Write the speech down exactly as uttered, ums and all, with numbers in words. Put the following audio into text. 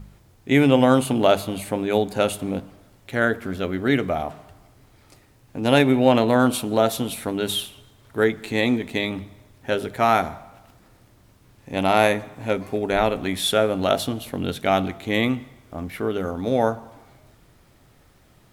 even to learn some lessons from the Old Testament characters that we read about. And tonight we want to learn some lessons from this great king, the King Hezekiah. And I have pulled out at least seven lessons from this godly king. I'm sure there are more.